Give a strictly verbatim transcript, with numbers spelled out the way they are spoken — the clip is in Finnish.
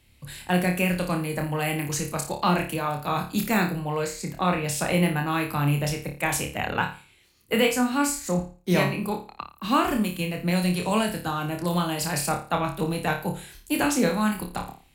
Älkää kertoko niitä mulle ennen kuin sit vasta kun arki alkaa. Ikään kuin mulla olisi sit arjessa enemmän aikaa niitä sitten käsitellä. Et eikö se ole hassu? Joo. Ja niin kuin harmikin, että me jotenkin oletetaan, että lomalla ei saisi tapahtua mitään, kun niitä asioita vaan niin kuin tapahtuu.